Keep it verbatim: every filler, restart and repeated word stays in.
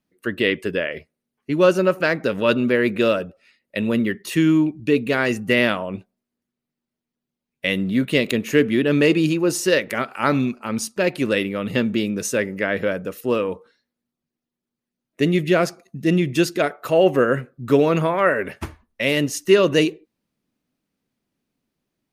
for Gabe today. He wasn't effective, wasn't very good. And when you're two big guys down and you can't contribute, and maybe he was sick. I, I'm I'm speculating on him being the second guy who had the flu. Then you've just then you just got Culver going hard, and still they